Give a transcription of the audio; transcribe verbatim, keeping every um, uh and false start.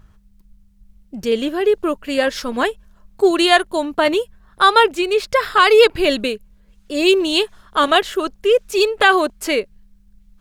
Delivery প্রক্রিয়ার সময় courier company আমার জিনিসটা হারিয়ে ফেলবে এই নিয়ে আমার সত্যিই চিন্তা হচ্ছে।